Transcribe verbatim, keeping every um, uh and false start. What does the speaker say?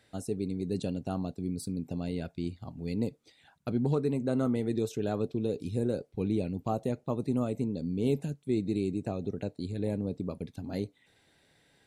ආසේ විනිවිද ජනතා මත විමසුමින් තමයි අපි හමු වෙන්නේ. අපි බොහෝ දෙනෙක් දන්නවා මේ වෙදී ඕස්ට්‍රේලියාව තුළ ඉහළ පොලි අනුපාතයක් පවතිනවා. ඉතින් මේ තත්ත්වයේ ඉදිරියේදී තවදුරටත් ඉහළ යනු ඇති බවට තමයි